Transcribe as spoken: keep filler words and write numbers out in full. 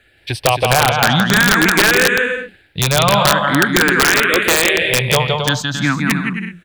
Just stop just and ask, are you good? Are we good? You know, you know you're good, right? Okay. And don't, don't just, you know,